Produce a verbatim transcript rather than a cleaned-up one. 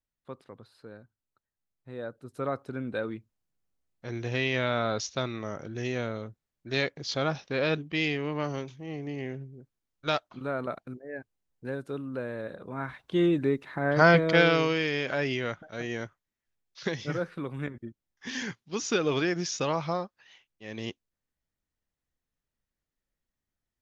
فترة بس. هي طلعت ترند قوي. اللي هي، استنى، اللي هي اللي هي شرحت قلبي وبهنيني. لا. لا لا، اللي هي اللي هي بتقول آه، واحكي لك حكاوي. حكاوي، ايوه ايوه. ايه رايك في الاغنية دي؟ بص، الأغنية دي الصراحة يعني